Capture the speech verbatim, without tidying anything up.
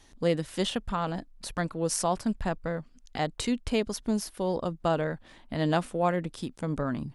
Lay the fish upon it, sprinkle with salt and pepper, add two tablespoonfuls of butter and enough water to keep from burning.